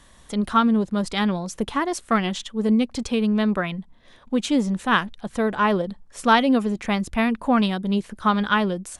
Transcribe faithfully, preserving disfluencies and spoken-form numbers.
In common with most animals, the cat is furnished with a nictitating membrane, which is, in fact, a third eyelid, sliding over the transparent cornea beneath the common eyelids.